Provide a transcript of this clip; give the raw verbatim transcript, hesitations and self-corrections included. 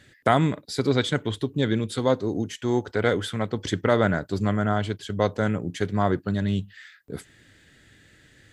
Tam se to začne postupně vynucovat u účtů, které už jsou na to připravené. To znamená, že třeba ten účet má vyplněný